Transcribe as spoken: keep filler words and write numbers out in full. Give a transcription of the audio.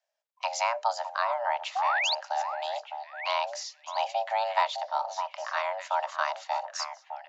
Examples of iron-rich foods include meat, eggs, leafy green vegetables, and iron-fortified foods.